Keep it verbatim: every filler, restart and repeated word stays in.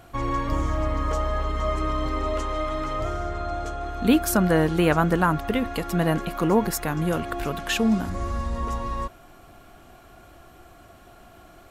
Liksom det levande lantbruket med den ekologiska mjölkproduktionen.